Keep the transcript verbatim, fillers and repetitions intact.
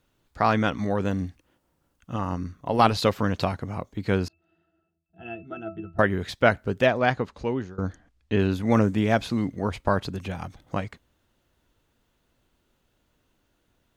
probably meant more than um, a lot of stuff we're going to talk about, because and it might not be the part you expect, but that lack of closure is one of the absolute worst parts of the job. Like,